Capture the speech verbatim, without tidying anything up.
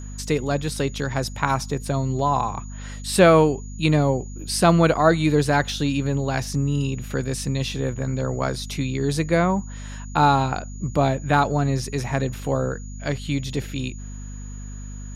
state legislature has passed its own law. So, you know, some would argue there's actually even less need for this initiative than there was two years ago. Uh, but that one is, is headed for a huge defeat.